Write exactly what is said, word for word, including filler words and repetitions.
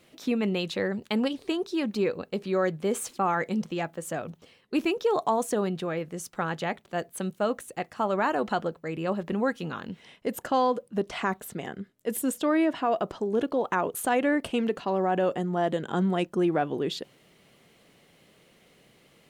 human nature, and we think you do if you're this far into the episode. We think you'll also enjoy this project that some folks at Colorado Public Radio have been working on. It's called The Taxman. It's the story of how a political outsider came to Colorado and led an unlikely revolution.